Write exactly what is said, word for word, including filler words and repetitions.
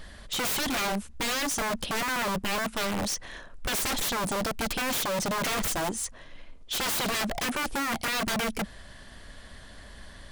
she should have banners and camera bonfires, processions and deputations and addresses. She should have everything that anybody could